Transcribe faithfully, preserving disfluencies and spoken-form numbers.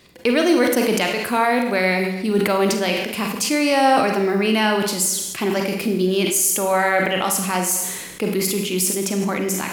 it really worked like a debit card where you would go into like the cafeteria or the marina, which is kind of like a convenience store, but it also has like a Booster Juice and a Tim Hortons, that